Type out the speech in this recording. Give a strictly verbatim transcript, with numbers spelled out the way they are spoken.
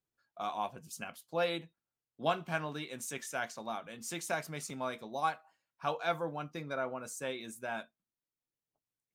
uh, offensive snaps played, one penalty, and six sacks allowed. And six sacks may seem like a lot. However, one thing that I want to say is that